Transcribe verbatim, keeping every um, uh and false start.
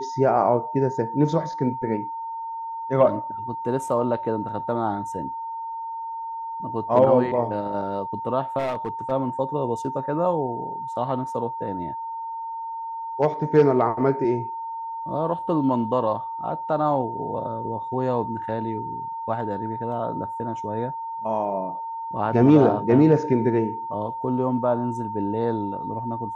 نفسي اقعد كده اسافر، نفسي اروح اسكندريه. ايه رايك؟ انت كنت لسه اقول لك كده، انت خدتها من على لساني. انا كنت اه ناوي، والله. آه، كنت رايح فيها، كنت فيها من فتره بسيطه كده، وبصراحه نفسي اروح تاني يعني. رحت فين ولا عملت ايه؟ آه، رحت المنظره، قعدت انا و- واخويا وابن خالي وواحد قريبي كده، لفينا شويه اه، وقعدنا جميله بقى، جميله فاهم. اسكندريه. اه، كل يوم بقى ننزل بالليل نروح ناكل